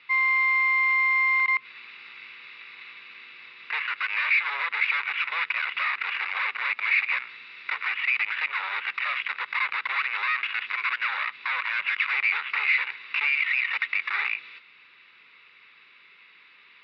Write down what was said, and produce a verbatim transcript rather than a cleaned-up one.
This is the National Weather Service Forecast Office in White Lake, Michigan. The preceding signal was a test of the public warning alarm system for NOAA, All Hazards radio station, K E C sixty-three.